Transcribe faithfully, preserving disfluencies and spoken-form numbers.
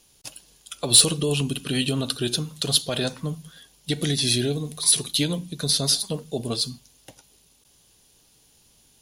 Обзор должен быть проведен открытым, транспарентным, деполитизированным, конструктивным и консенсусным образом.